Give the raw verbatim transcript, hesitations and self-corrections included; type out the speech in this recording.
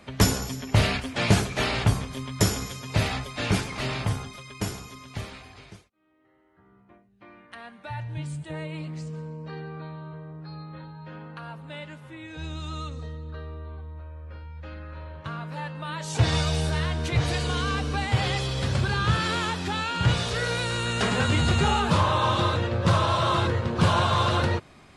And bad mistakes, I've made a few. I've had my shells and kicks in my face, but I come through. And I need to go on, on, on.